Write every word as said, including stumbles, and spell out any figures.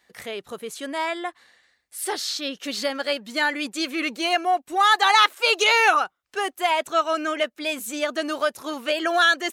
Créé professionnel, sachez que j'aimerais bien lui divulguer mon poing dans la figure. Peut-être aurons-nous le plaisir de nous retrouver loin de